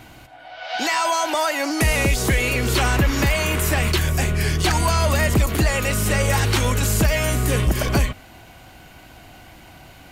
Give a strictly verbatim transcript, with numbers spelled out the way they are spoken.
Now I'm on your mainstream, trying to maintain. Ay, you always complain and say I do the same thing. Ay.